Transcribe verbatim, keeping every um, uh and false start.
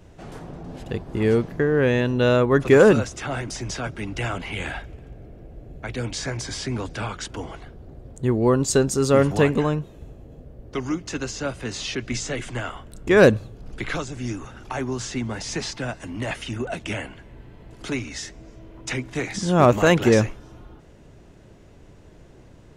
Take the ochre, and uh, we're For good. The first time since I've been down here, I don't sense a single darkspawn. Your warden senses aren't tingling? The route to the surface should be safe now. Good. Because of you, I will see my sister and nephew again. Please, take this. Oh, thank you.